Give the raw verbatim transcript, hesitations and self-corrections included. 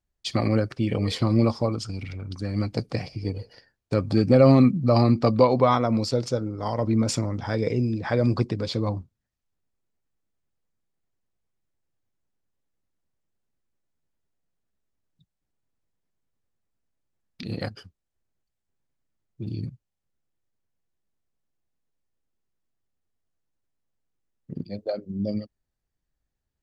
مش معمولة كتير أو مش معمولة خالص غير زي ما أنت بتحكي كده. طب ده لو هن- لو هنطبقه بقى على مسلسل عربي مثلا ولا حاجة، إيه الحاجة ممكن تبقى شبهه؟ يعني ده ده